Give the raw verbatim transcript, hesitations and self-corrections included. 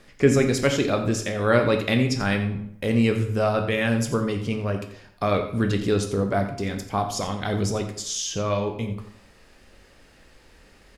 Because, like, especially of this era, like, anytime any of the bands were making, like, a ridiculous throwback dance pop song, I was, like, so incredible.